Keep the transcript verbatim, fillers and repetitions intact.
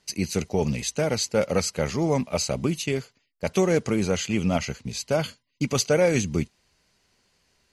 и церковный староста расскажу вам о событиях, которые произошли в наших местах, и постараюсь быть